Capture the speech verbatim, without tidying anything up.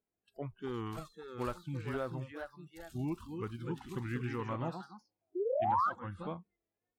Je pense que pour l'action que j'ai eu avant ou autre, bah dites-vous que comme j'ai eu les jours en avance, et merci encore une fois,